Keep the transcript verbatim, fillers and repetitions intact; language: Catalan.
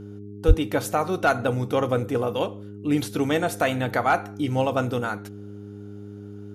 Tot i que està dotat de motor ventilador, l'instrument està inacabat i molt abandonat.